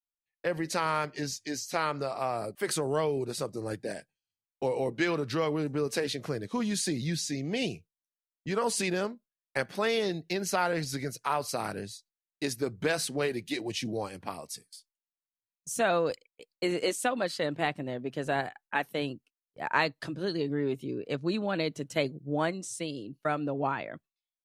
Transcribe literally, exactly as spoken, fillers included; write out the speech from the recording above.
every time it's, it's time to uh, fix a road or something like that, or, or build a drug rehabilitation clinic. Who you see? You see me. You don't see them. And playing insiders against outsiders is the best way to get what you want in politics. So it's so much to unpack in there, because I, I think I completely agree with you. If we wanted to take one scene from The Wire